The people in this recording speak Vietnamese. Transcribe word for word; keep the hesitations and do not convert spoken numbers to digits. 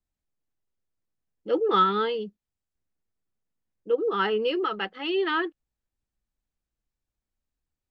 Đúng rồi, đúng rồi, nếu mà bà thấy nó